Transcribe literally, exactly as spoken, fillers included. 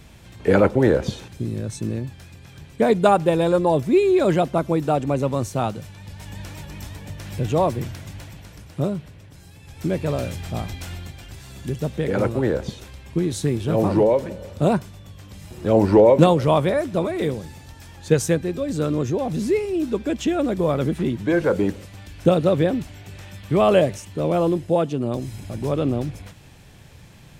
Ela conhece. Conhece, né? E a idade dela, ela é novinha ou já está com a idade mais avançada? É jovem? Hã? Como é que ela tá? Deixa eu pegar ela lá. Conhece. Conheci, já. É um falou. Jovem. Hã? É um jovem. Não, jovem é, então é eu. sessenta e dois anos, um jovenzinho do Catiano agora, meu filho. Veja bem. Tá, tá vendo? Viu, Alex? Então ela não pode não, agora não.